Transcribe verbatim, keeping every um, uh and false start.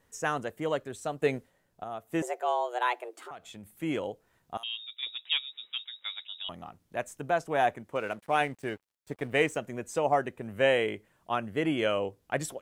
sounds. I feel like there's something uh, physical that I can touch and feel uh, going on. That's the best way I can put it. I'm trying to, to convey something that's so hard to convey on video. I just want